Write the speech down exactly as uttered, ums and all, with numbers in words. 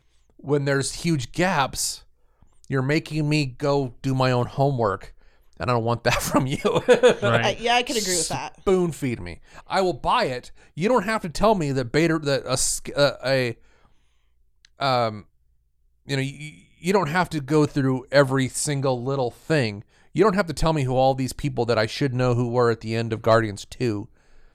when there's huge gaps, you're making me go do my own homework. And I don't want that from you. Right. I, yeah, I can agree with that. Spoon feed me. I will buy it. You don't have to tell me that beta that a, a um, you know, you, you don't have to go through every single little thing. You don't have to tell me who all these people that I should know who were at the end of Guardians two.